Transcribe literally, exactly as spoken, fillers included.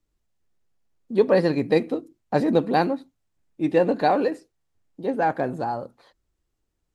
Yo parecía arquitecto, haciendo planos y tirando cables. Ya estaba cansado.